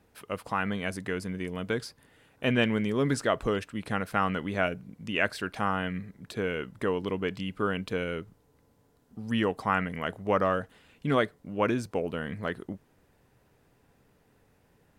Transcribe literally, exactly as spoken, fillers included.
of climbing as it goes into the Olympics. And then when the Olympics got pushed, we kind of found that we had the extra time to go a little bit deeper into real climbing. Like what are, you know, like what is bouldering? Like